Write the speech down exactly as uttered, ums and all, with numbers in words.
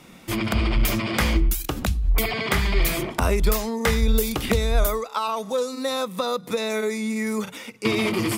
I don't really care, I will never bury you. It is